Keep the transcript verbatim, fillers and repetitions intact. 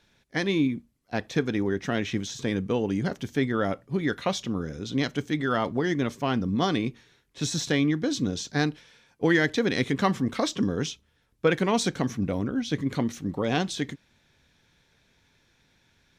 any activity where you're trying to achieve sustainability, you have to figure out who your customer is, and you have to figure out where you're going to find the money to sustain your business and or your activity. It can come from customers, but it can also come from donors. It can come from grants. It can